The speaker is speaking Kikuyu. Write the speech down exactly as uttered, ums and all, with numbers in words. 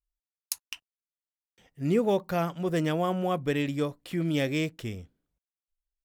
Nĩ ũgoka mũthenya wa mwambĩrĩrio kiumia gĩkĩ?